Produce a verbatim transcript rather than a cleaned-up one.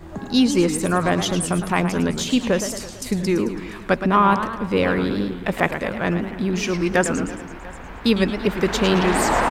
easiest intervention sometimes and the cheapest to do, but not very effective, and usually doesn't, even if the changes